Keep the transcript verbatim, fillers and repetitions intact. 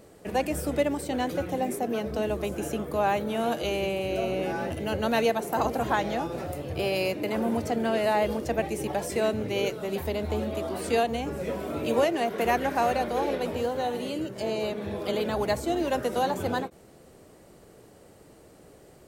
La verdad que es súper emocionante este lanzamiento de los veinticinco años, eh, no, no me había pasado otros años, eh, tenemos muchas novedades, mucha participación de, de diferentes instituciones y bueno, esperarlos ahora todos el veintidós de abril eh, en la inauguración y durante toda la semana.